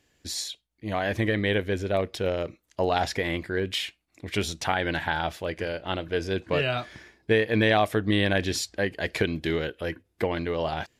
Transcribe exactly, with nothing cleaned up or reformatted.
you know, I think I made a visit out to Alaska Anchorage, which was a time and a half, like a, on a visit, but yeah. they, and they offered me and I just, I, I couldn't do it. Like going to Alaska.